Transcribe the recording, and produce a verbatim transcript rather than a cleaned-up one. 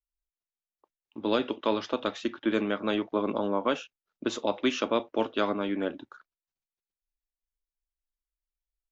Болай тукталышта такси көтүдән мәгънә юклыгын аңлагач, без атлый-чаба порт ягына юнәлдек.